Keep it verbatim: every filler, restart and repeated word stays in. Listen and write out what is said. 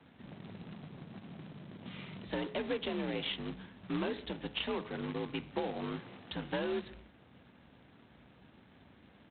So in every generation, most of the children will be born to those